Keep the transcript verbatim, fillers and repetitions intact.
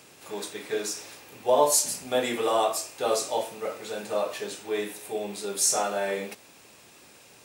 of course, because whilst medieval art does often represent archers with forms of sallet